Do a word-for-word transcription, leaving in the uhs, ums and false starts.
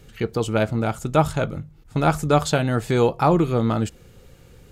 manuscript als wij vandaag de dag hebben. Vandaag de dag zijn er veel oudere manuscripten